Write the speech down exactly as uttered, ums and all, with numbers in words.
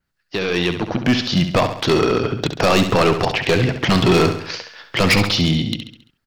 Il y, a, il y a beaucoup de bus qui partent euh, de Paris pour aller au Portugal. Il y a plein de, plein de gens qui,